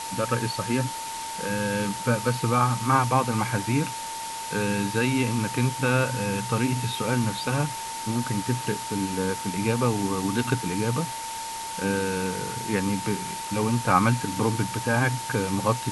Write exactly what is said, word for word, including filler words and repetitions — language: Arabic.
ده الرأي الصحيح. آه، ب- بس بع- مع بعض المحاذير، آه، زي انك انت آه، طريقة السؤال نفسها ممكن تفرق في ال- في الإجابة و- ودقة الإجابة. آه، يعني ب- لو انت عملت البرومبت بتاعك آه، مغطي